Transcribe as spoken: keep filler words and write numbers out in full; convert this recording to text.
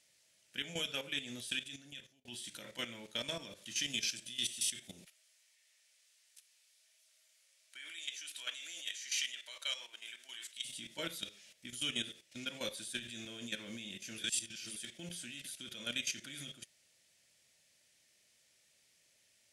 Прямое давление на срединный нерв в области карпального канала в течение шестидесяти секунд. Появление чувства онемения, ощущение покалывания или боли в кисти и пальцах и в зоне иннервации срединного нерва менее чем за семьдесят секунд свидетельствует о наличии признаков